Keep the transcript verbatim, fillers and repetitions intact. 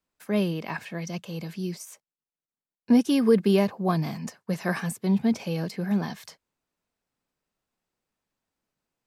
frayed after a decade of use. Mickey would be at one end, with her husband Mateo to her left.